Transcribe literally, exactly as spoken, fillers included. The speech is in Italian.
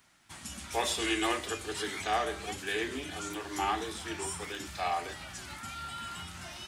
Possono inoltre presentare problemi al normale sviluppo dentale.